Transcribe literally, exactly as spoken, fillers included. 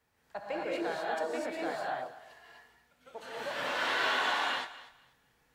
A finger style. What's a finger style?